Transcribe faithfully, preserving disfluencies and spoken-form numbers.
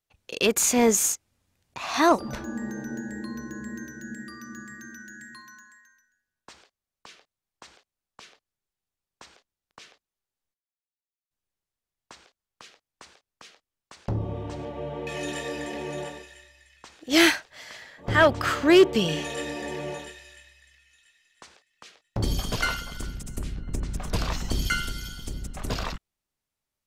It says, help. Yeah, how creepy.